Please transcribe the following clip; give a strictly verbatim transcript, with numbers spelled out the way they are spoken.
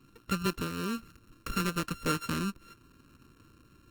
of the day, kind of like a forecast.